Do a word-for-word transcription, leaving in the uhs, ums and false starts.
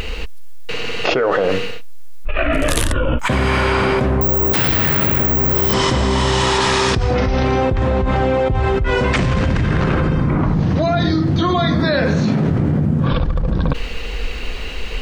Kill him. Why are you doing this?